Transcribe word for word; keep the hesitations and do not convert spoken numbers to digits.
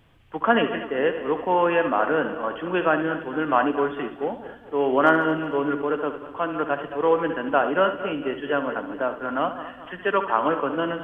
북한에 있을 때 도로코의 말은 어, 중국에 가면 돈을 많이 벌 수 있고 또 원하는 돈을 벌어서 북한으로 다시 돌아오면 된다 이렇게 이제 주장을 합니다. 그러나 실제로 강을 건너는